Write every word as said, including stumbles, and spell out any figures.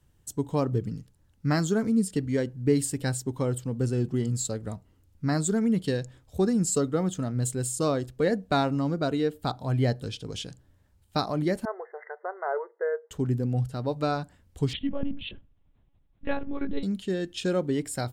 کسب و کار ببینید. منظورم این نیست که بیاید بیس کسب و کارتون رو بذارید روی اینستاگرام. منظورم اینه که خود اینستاگرامتون هم مثل سایت باید برنامه برای فعالیت داشته باشه. فعالیت هم مشخصا مربوط به تولید محتوا و پشتیبانی میشه. در مورد اینکه چرا به یک صفحه